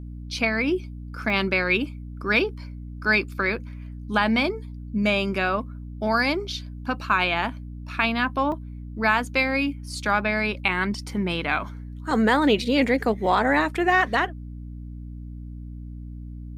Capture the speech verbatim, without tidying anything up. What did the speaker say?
cherry, cranberry, grape, grapefruit, lemon, mango, orange, papaya, pineapple, raspberry, strawberry, and tomato. Wow, Melanie, do you need a drink of water after that? That